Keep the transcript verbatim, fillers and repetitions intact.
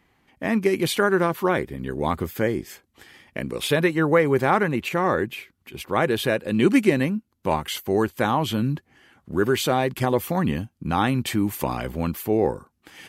and get you started off right in your walk of faith. And we'll send it your way without any charge. Just write us at A New Beginning, Box four thousand, Riverside, California, nine two five one four.